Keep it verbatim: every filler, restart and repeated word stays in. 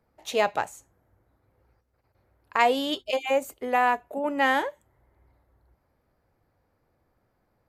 Chiapas. Ahí es la cuna